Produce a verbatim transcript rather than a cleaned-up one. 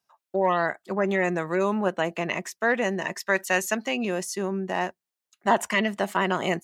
Or when you're in the room with, like, an expert and the expert says something, you assume that that's kind of the final answer